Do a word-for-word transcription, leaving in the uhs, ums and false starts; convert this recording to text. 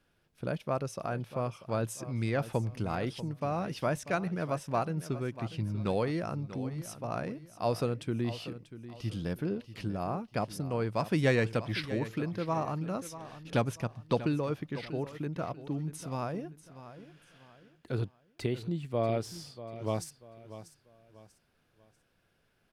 Vielleicht war das einfach, weil es mehr vom Gleichen war. Ich weiß gar nicht mehr, was war denn so wirklich neu an Doom zwei? Außer natürlich die Level, klar. Gab es eine neue Waffe? Ja, ja, ich glaube, die Schrotflinte war anders. Ich glaube, es gab doppelläufige Schrotflinte ab Doom zwei. Also technisch war es